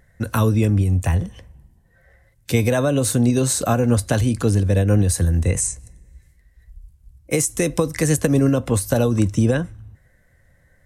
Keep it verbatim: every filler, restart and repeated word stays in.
audio ambiental que graba los sonidos ahora nostálgicos del verano neozelandés. Este podcast es también una postal auditiva